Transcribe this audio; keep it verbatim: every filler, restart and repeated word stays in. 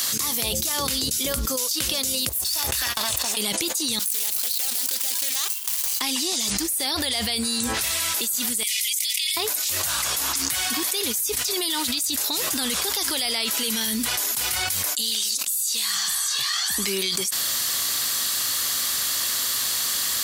Avec Kaori, Loco, Chicken Lips, Chakra et la pétillance et la fraîcheur d'un Coca-Cola, allié à la douceur de la vanille. Et si vous êtes plus Coca Light, goûtez le subtil mélange du citron dans le Coca-Cola Light Lemon. Elixia, bulle de